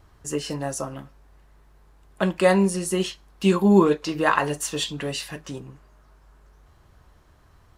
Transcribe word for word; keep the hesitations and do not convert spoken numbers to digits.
sich in der Sonne und gönnen Sie sich die Ruhe, die wir alle zwischendurch verdienen.